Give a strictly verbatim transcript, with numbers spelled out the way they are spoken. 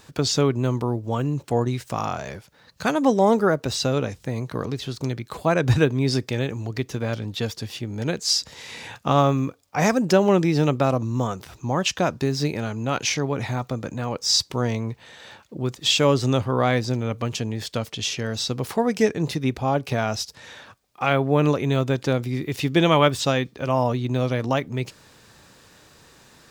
Episode number one forty-five. Kind of a longer episode, I think, or at least there's going to be quite a bit of music in it, and we'll get to that in just a few minutes. Um, I haven't done one of these in about a month. March got busy, and I'm not sure what happened, but now it's spring with shows on the horizon and a bunch of new stuff to share. So before we get into the podcast, I want to let you know that uh, if, you, if you've been to my website at all, you know that I like making